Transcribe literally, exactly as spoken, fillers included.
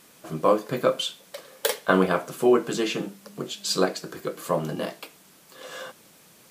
from both pickups, and we have the forward position, which selects the pickup from the neck.